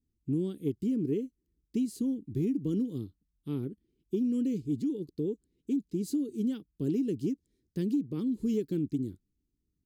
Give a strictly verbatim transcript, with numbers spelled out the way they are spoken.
ᱱᱚᱣᱟ A T M ᱨᱮ ᱛᱤᱥᱦᱚᱸ ᱵᱷᱤᱲ ᱵᱟᱹᱱᱩᱜᱼᱟ ᱟᱨ ᱤᱧ ᱱᱚᱸᱰᱮ ᱦᱤᱡᱩᱜ ᱚᱠᱛᱚ ᱤᱧ ᱛᱤᱥᱦᱚᱸ ᱤᱧᱟᱹᱜ ᱯᱟᱞᱤ ᱞᱟᱹᱜᱤᱫ ᱛᱟᱸᱜᱤ ᱵᱟᱝ ᱦᱩᱭ ᱟᱠᱟᱱ ᱛᱤᱧᱟᱹ ᱾